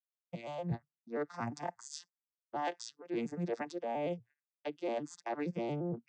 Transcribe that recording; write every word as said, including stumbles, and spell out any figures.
in your context. But we're doing something different today against everything